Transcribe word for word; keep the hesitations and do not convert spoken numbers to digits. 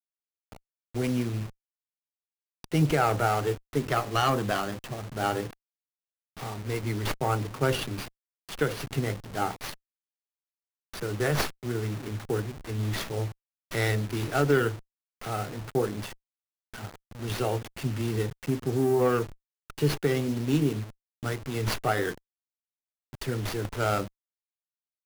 when you think out about it, think out loud about it, talk about it, um, maybe respond to questions, starts to connect the dots. So that's really important and useful. And the other uh, important uh, result can be that people who are participating in the meeting might be inspired in terms of uh,